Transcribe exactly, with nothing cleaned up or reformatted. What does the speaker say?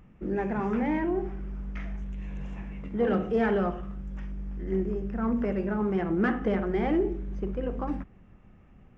La grand-mère, de l'homme. Et alors, les grands-pères et grand-mères maternelles, c'était le camp.